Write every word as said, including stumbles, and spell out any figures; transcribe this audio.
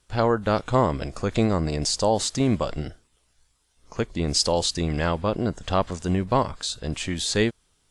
powered dot com and clicking on the Install Steam button. Click the Install Steam Now button at the top of the new box and choose Save